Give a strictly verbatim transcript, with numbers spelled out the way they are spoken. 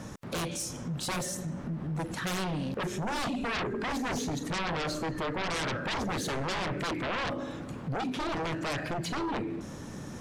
It's just the timing. If we hear businesses telling us that they're going out of business and laying people off, we can't let that continue.